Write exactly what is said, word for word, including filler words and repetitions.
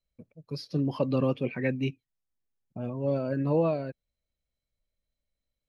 قصة المخدرات والحاجات دي. هو ان هو